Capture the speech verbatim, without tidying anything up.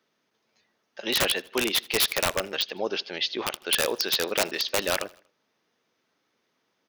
Ta lisas, et põliskeskerakondlaste moodustamist juhatuse otsuse võrrandist välja arvata.